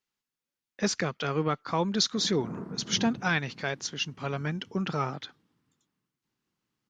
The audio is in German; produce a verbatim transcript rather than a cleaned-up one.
Es gab darüber kaum Diskussion, es bestand Einigkeit zwischen Parlament und Rat.